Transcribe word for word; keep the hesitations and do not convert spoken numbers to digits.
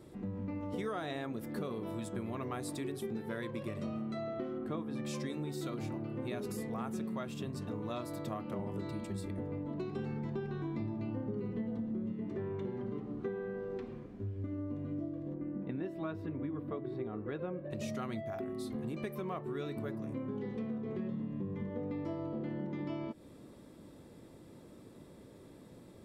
Here I am with Cove, who's been one of my students from the very beginning. Cove is extremely social. He asks lots of questions and loves to talk to all the teachers here. In this lesson, we were focusing on rhythm and strumming patterns, and he picked them up really quickly.